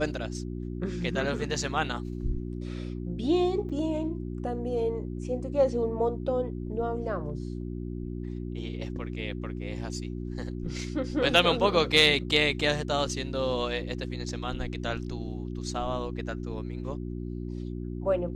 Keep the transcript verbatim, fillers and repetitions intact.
encuentras? ¿Qué tal el fin de semana? Bien, bien. También siento que hace un montón no hablamos. Y es porque, porque es así. Cuéntame un poco, ¿qué, qué, qué has estado haciendo este fin de semana? ¿Qué tal tu, tu sábado? ¿Qué tal tu domingo? Bueno,